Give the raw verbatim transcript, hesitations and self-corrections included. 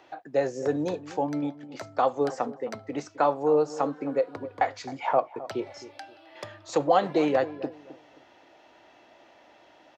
there's a need for me to discover something, to discover something that would actually help the kids. So one day I took